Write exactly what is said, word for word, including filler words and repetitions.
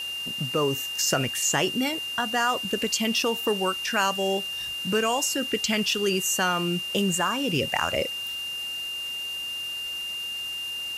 both some excitement about the potential for work travel, but also potentially some anxiety about it.